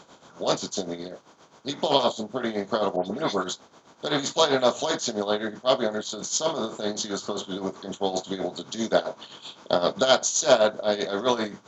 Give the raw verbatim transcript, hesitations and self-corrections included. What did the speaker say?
once it's in the air. He pulled off some pretty incredible maneuvers, but if he's played enough Flight Simulator, he probably understood some of the things he was supposed to do with controls to be able to do that. Uh, that said, I, I really